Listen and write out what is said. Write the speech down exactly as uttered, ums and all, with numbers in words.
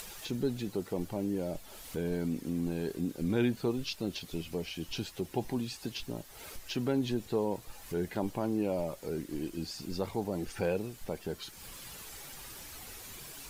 Czy będzie to kampania merytoryczna, czy też właśnie czysto populistyczna, czy będzie to kampania zachowań fair, tak jak